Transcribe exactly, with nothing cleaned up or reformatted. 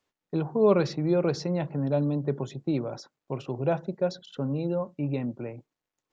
El juego recibió reseñas generalmente positivas por sus gráficas, sonido y gameplay.